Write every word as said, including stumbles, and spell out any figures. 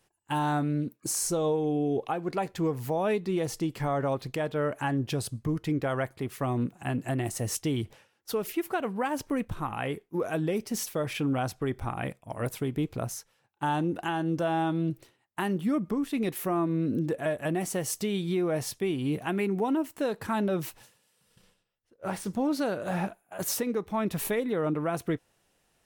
Um, so I would like to avoid the S D card altogether and just booting directly from an, an S S D. So if you've got a Raspberry Pi, a latest version Raspberry Pi or a three B plus, and and um, and you're booting it from an S S D U S B, I mean, one of the kind of, I suppose, a, a single point of failure on the Raspberry